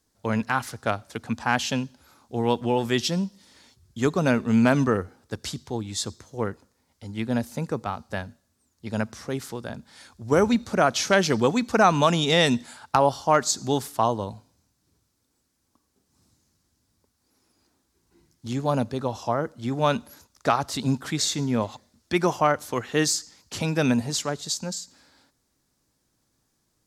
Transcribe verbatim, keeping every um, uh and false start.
or in Africa through Compassion or World Vision, you're going to remember the people you support, and you're going to think about them. You're going to pray for them. Where we put our treasure, where we put our money in, our hearts will follow. You want a bigger heart? You want God to increase in your bigger heart for His kingdom and His righteousness?